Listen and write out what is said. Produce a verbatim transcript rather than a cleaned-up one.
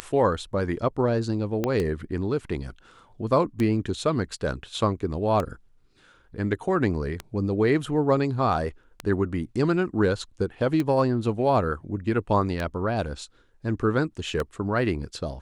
force by the uprising of a wave in lifting it, without being to some extent sunk in the water. And accordingly, when the waves were running high, there would be imminent risk that heavy volumes of water would get upon the apparatus and prevent the ship from righting itself.